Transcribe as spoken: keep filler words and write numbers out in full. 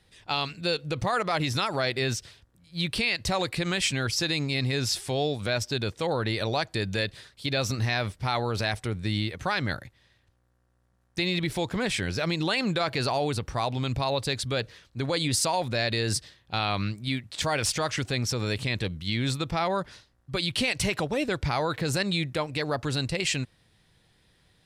Um, the, the part about he's not right is you can't tell a commissioner sitting in his full vested authority, elected, that he doesn't have powers after the primary. They need to be full commissioners. I mean, lame duck is always a problem in politics, but the way you solve that is um, you try to structure things so that they can't abuse the power, but you can't take away their power because then you don't get representation.